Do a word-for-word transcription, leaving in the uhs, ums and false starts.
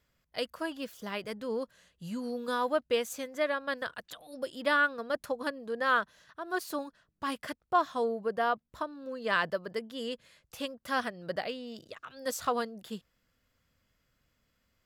ꯑꯩꯈꯣꯏꯒꯤ ꯐ꯭ꯂꯥꯏꯠ ꯑꯗꯨ ꯌꯨ ꯉꯥꯎꯕ ꯄꯦꯁꯦꯟꯖꯔ ꯑꯃꯅ ꯑꯆꯧꯕ ꯏꯔꯥꯡ ꯑꯃ ꯊꯣꯛꯍꯟꯗꯨꯅ ꯑꯃꯁꯨꯡ ꯄꯥꯏꯈꯠꯄ ꯍꯧꯕꯗ ꯐꯝꯃꯨ ꯌꯥꯗꯕꯗꯒꯤ ꯊꯦꯡꯊꯍꯟꯕꯗ ꯑꯩ ꯌꯥꯝꯅ ꯁꯥꯎꯍꯟꯈꯤ꯫